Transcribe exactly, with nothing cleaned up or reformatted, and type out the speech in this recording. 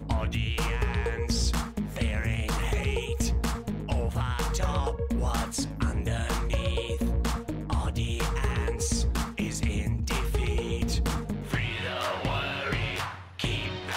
Audience fearing hate, over top what's underneath. Audience is in defeat. Free the worry, keep the